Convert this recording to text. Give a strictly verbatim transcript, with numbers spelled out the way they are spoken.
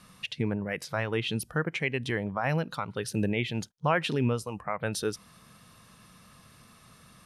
human rights violations perpetrated during violent conflicts in the nation's largely Muslim provinces.